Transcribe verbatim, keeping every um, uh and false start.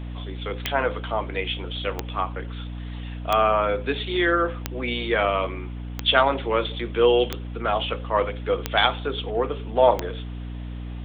So it's kind of a combination of several topics. Uh, this year, we um, the challenge was to build the mousetrap car that could go the fastest or the longest